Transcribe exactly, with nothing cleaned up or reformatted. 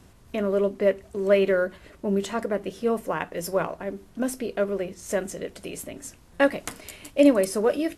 in a little bit later when we talk about the heel flap as well. I must be overly sensitive to these things. Okay, anyway, so what you have